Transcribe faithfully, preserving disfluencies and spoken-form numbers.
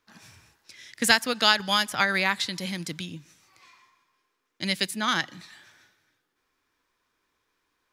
Because that's what God wants our reaction to him to be. And if it's not,